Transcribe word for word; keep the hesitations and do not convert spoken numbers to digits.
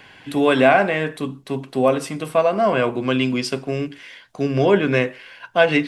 Tu olhar, né? Tu, tu, tu olha assim, tu fala, não, é alguma linguiça com, com molho, né? A gente